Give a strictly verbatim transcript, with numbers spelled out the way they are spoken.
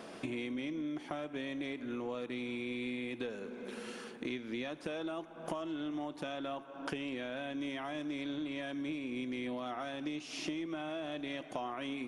من حبل الوريد إذ يتلقى المتلقيان عن اليمين وعن الشمال قعيد